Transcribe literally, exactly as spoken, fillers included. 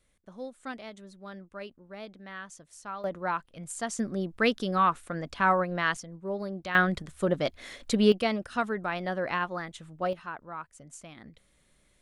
The whole front edge was one bright red mass of solid rock, incessantly breaking off from the towering mass and rolling down to the foot of it, to be again covered by another avalanche of white-hot rocks and sand.